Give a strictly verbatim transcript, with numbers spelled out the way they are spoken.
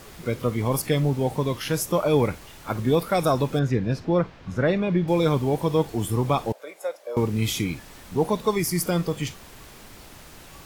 Petrovi Horskému dôchodok šesťsto eur. Ak by odchádzal do penzie neskôr, zrejme by bol jeho dôchodok už zhruba o tridsať eur nižší. Dôchodkový systém totiž